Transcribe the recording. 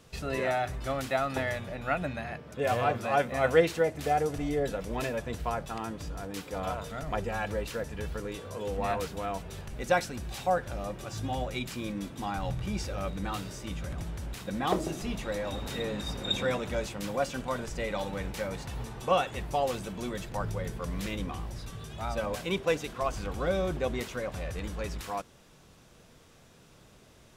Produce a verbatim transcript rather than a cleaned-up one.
Actually, yeah. uh, going down there and, and running that. Yeah, yeah I've, I've, yeah. I've race directed that over the years. I've won it, I think, five times. I think uh, oh, my dad race directed it for a little while yeah. as well. It's actually part of a small eighteen mile piece of the Mountains of the Sea Trail. The Mountains of the Sea Trail is a trail that goes from the western part of the state all the way to the coast, but it follows the Blue Ridge Parkway for many miles. Wow. So any place it crosses a road, there'll be a trailhead. Any place it crosses